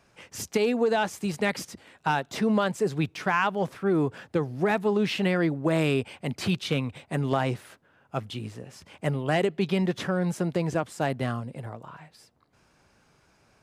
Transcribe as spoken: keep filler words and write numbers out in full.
Stay with us these next uh, two months as we travel through the revolutionary way and teaching and life of Jesus. And let it begin to turn some things upside down in our lives.